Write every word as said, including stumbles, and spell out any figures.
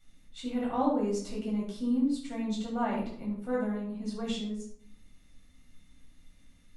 She had always taken a keen, strange delight in furthering his wishes.